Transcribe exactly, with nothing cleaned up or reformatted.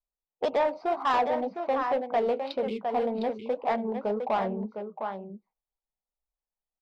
It also has an extensive collection of Hellenistic and Mughal coins.